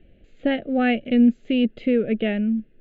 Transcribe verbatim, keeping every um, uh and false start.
Set white in C two again.